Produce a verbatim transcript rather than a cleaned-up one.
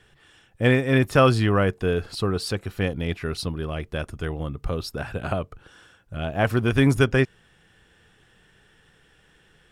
And it, and it tells you, right, the sort of sycophant nature of somebody like that, that they're willing to post that up uh, after the things that they